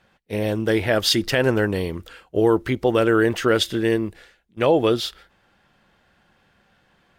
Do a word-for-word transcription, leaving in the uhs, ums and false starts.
and they have C ten in their name, or people that are interested in Novas.